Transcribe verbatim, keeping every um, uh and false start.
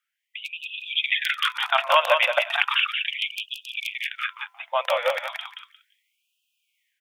Non la vedo, cerco solo di quanto avevo